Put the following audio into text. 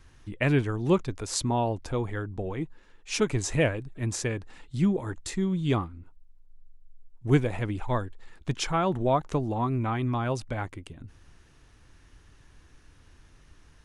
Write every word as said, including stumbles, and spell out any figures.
The editor looked at the small, tow-haired boy, shook his head, and said, "You are too young." With a heavy heart, the child walked the long nine miles back again.